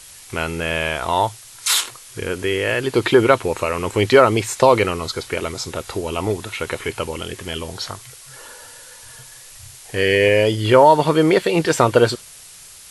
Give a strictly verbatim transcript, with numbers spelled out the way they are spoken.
Men eh, ja, det, det är lite att klura på för dem. De får inte göra misstagen om de ska spela med sånt här tålamod och försöka flytta bollen lite mer långsamt. Eh, ja, vad har vi mer för intressanta resultat?